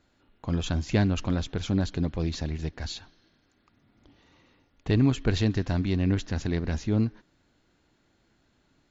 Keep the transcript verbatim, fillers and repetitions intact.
con los ancianos, con las personas que no podéis salir de casa. Tenemos presente también en nuestra celebración